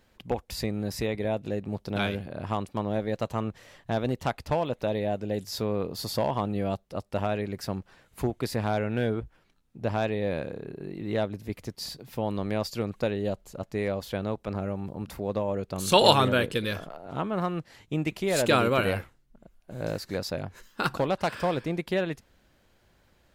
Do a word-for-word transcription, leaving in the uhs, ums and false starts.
bort sin seger i Adelaide mot den här Nej. Huntman, och jag vet att han även i tacktalet där i Adelaide så, så sa han ju att, att det här är liksom fokus är här och nu. Det här är jävligt viktigt för honom. Jag struntar i att, att det är Australian Open här om, om två dagar. Utan sa han är, verkligen det? Ja, men han indikerade Skarvar lite det, eh, skulle jag säga. Kolla tacktalet, indikerar lite.